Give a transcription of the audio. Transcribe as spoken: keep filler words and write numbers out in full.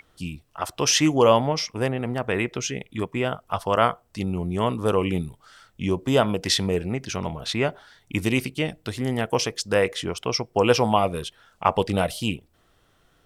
εκεί. Αυτό σίγουρα όμως δεν είναι μια περίπτωση η οποία αφορά την Ουνιόν Βερολίνου, η οποία με τη σημερινή της ονομασία ιδρύθηκε το χίλια εννιακόσια εξήντα έξι. Ωστόσο, πολλές ομάδες από την αρχή